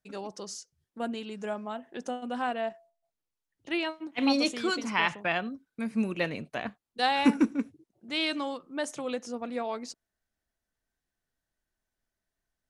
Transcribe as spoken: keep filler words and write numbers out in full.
åt oss vaniljdrömmar, utan det här är ren I mean it could happen, men förmodligen inte. Nej, det är nog mest troligt i så fall jag.